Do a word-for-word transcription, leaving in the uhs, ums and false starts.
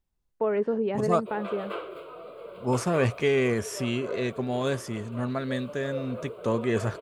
por esos días Vos, de la sa- infancia. vos sabés que sí, eh, como vos decís, normalmente en TikTok y esas